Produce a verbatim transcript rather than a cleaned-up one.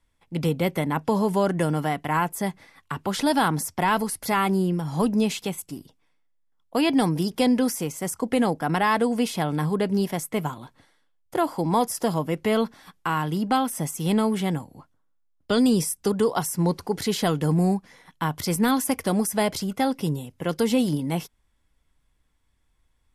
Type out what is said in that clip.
kdy jdete na pohovor do nové práce a pošle vám zprávu s přáním hodně štěstí. O jednom víkendu si se skupinou kamarádů vyšel na hudební festival. Trochu moc toho vypil a líbal se s jinou ženou. Plný studu a smutku přišel domů a přiznal se k tomu své přítelkyni, protože jí nechtěl.